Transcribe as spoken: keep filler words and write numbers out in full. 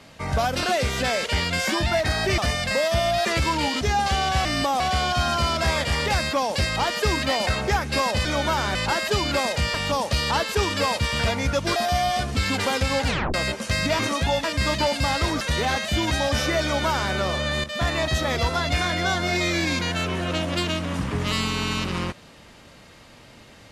Barrese, Supertino, Morgutiamo, bianco, azzurro, bianco, umano, azzurro, bianco, azzurro, venite pure, più bello del mondo, dietro comando con Malus e azzurro cielo umano, mani al cielo, mani, mani, mani!